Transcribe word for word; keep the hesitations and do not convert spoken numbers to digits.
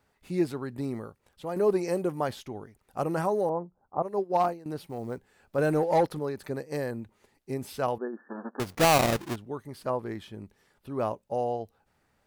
He is a redeemer. So I know the end of my story. I don't know how long. I don't know why in this moment, but I know ultimately it's going to end in salvation because God is working salvation throughout all